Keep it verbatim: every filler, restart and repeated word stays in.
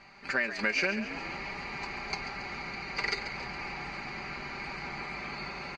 Transmission.